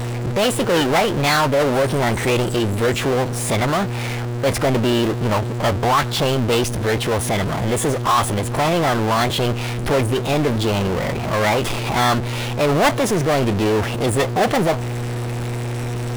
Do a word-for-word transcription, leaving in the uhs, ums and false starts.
basically right now they're working on creating a virtual cinema. It's going to be, you know, a blockchain-based virtual cinema. And this is awesome. It's planning on launching towards the end of January, all right? Um, and what this is going to do is it opens up